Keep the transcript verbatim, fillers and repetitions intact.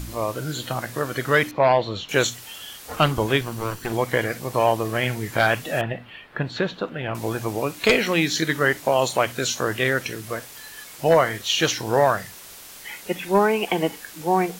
uh, the Housatonic River. The Great Falls is just unbelievable if you look at it with all the rain we've had, and it, consistently unbelievable. Occasionally you see the Great Falls like this for a day or two, but boy, it's just roaring. It's roaring, and it's roaring